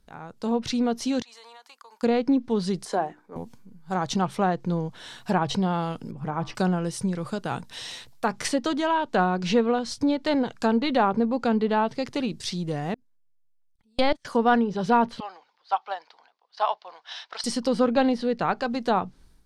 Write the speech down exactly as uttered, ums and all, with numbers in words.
A toho přijímacího řízení na ty konkrétní pozice, jo, hráč na flétnu, hráč na, hráčka na lesní roh a tak, tak se to dělá tak, že vlastně ten kandidát nebo kandidátka, který přijde, je schovaný za záclonu, za plentu nebo za oponu. Prostě se to zorganizuje tak, aby ta